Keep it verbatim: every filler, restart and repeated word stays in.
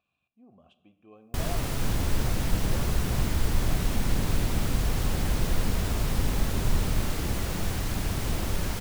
You must be doing well.